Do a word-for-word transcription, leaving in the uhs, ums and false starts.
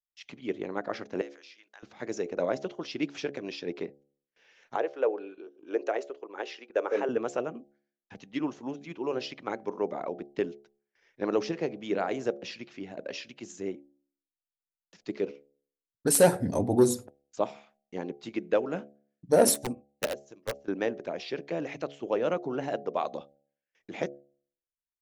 مش كبير، يعني معاك عشرة آلاف عشرين ألف حاجة زي كده، وعايز تدخل شريك في شركة من الشركات. عارف لو اللي انت عايز تدخل معاه شريك ده محل مثلا، هتديله الفلوس دي وتقول له انا شريك معاك بالربع او بالتلت. انما لو شركة كبيرة عايز ابقى شريك فيها، ابقى شريك ازاي تفتكر؟ بسهم او بجزء. صح، يعني بتيجي الدولة بس تقسم تقسم راس المال بتاع الشركة لحتت صغيرة كلها قد بعضها. الحته